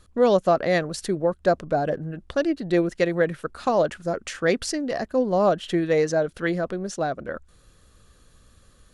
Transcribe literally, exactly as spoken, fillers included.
Marilla thought Anne was too worked up about it and had plenty to do with getting ready for college without traipsing to Echo Lodge two days out of three helping Miss Lavendar.